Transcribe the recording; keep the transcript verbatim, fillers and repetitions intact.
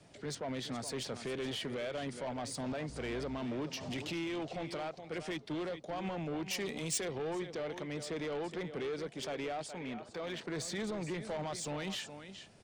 Principalmente na sexta-feira, eles tiveram a informação da empresa Mamute de que o contrato prefeitura com a Mamute encerrou e teoricamente seria outra empresa que estaria assumindo. Então eles precisam de informações